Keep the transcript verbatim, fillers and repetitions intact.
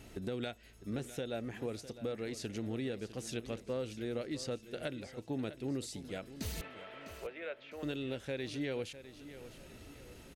الدولة مثل محور استقبال رئيس الجمهورية بقصر قرطاج لرئيسة الحكومة التونسية. وزيرة الشؤون الخارجية